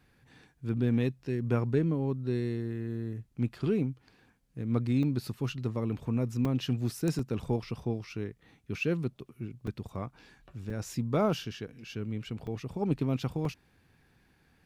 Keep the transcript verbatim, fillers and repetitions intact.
ובאמת, בהרבה מאוד מקרים, מגיעים בסופו של דבר למכונת זמן שמבוססת על חור שחור שיושב בתוכה, והסיבה ששמים שם חור שחור, מכיוון שהחור